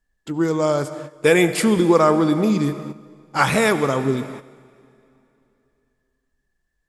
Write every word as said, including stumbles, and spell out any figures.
to realize that ain't truly what I really needed. I had what I really